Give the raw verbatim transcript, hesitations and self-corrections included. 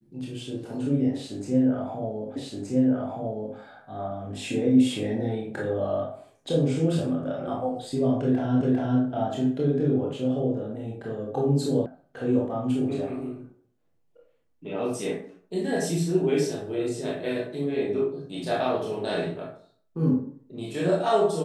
就是腾出一点时间，然后时间，然后嗯学一学那个证书什么的，然后希望对他对他啊、就对对我之后的那个工作可以有帮助，这样。嗯嗯嗯。了解。诶，那其实我也想问一下，呃，因为都你在澳洲那里嘛，嗯。你觉得澳洲